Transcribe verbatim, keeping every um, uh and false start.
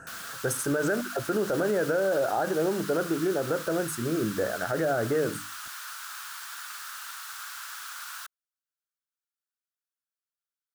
بس ما زال ألفين وثمانية ده عادل امام متنبئ بيه من قبلها بثمان سنين، ده يعني حاجه اعجاز.